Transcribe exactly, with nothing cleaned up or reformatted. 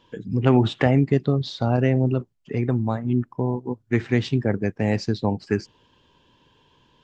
मतलब उस टाइम के तो सारे मतलब एकदम माइंड को रिफ्रेशिंग कर देते हैं ऐसे सॉन्ग्स थे।